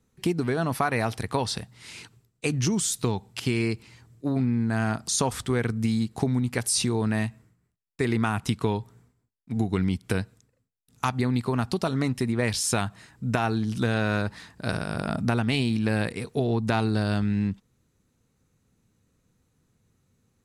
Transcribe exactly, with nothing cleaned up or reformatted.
che dovevano fare altre cose. È giusto che un software di comunicazione telematico, Google Meet, abbia un'icona totalmente diversa dal, uh, uh, dalla mail eh, o dal... Um,